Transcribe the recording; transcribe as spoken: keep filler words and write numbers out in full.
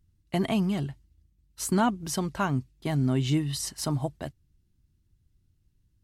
En ängel, snabb som tanken och ljus som hoppet.